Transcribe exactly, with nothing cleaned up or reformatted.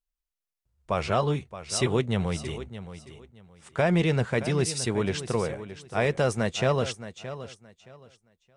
Пожалуй, сегодня мой день. В камере находилось всего лишь трое, а это означало, что